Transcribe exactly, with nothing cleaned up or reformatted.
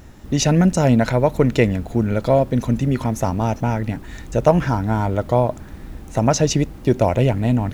ดิฉันมั่นใจนะครับว่าคนเก่งอย่างคุณแล้วก็เป็นคนที่มีความสามารถมากเนี่ยจะต้องหางานแล้วก็สามารถใช้ชีวิตอยู่ต่อได้อย่างแน่นอน